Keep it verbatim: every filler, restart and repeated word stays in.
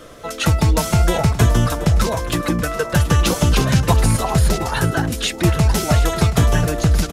Çok olan bu aklımın kanı kulak. Çünkü bende dertler çok çok. Bak sağa sola hele hiçbir kolay yok.